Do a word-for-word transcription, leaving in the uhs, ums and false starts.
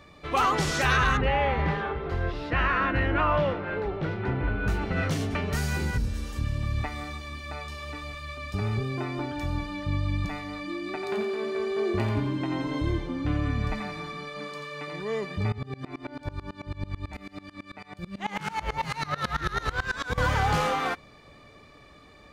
Well, shining, shining on.